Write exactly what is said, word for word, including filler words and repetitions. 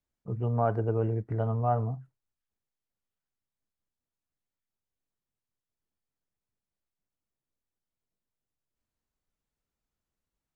Uzun vadede böyle bir planın var mı?